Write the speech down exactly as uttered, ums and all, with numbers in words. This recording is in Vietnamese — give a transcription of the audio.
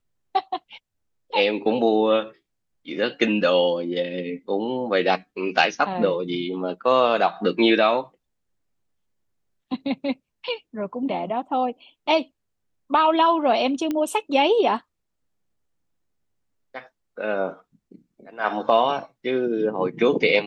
Em cũng mua gì đó kinh đồ về, cũng bày đặt tải sách Ờ, đồ gì mà có đọc được nhiêu đâu. rồi cũng để đó thôi. Ê, bao lâu rồi em chưa mua sách giấy vậy? Chắc ờ, cả năm có chứ, hồi trước thì em